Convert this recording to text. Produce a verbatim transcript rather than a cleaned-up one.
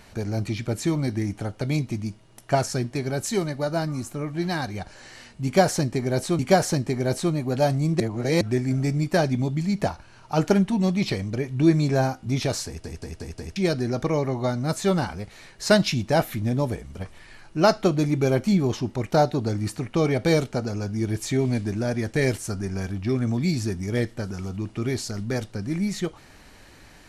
per l'anticipazione dei trattamenti di cassa integrazione guadagni straordinaria, di cassa integrazione, di cassa integrazione guadagni interni e dell'indennità di mobilità al trentuno dicembre duemiladiciassette, sia della proroga nazionale sancita a fine novembre. L'atto deliberativo, supportato dall'istruttoria aperta dalla direzione dell'area terza della Regione Molise, diretta dalla dottoressa Alberta Delisio,